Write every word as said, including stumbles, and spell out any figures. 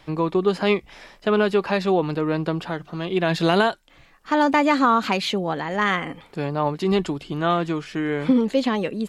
能够多多参与。下面呢就开始我们的 Random Chart， 旁边依然是兰兰。Hello， 大家好，还是我兰兰。对，那我们今天主题呢就是非常有意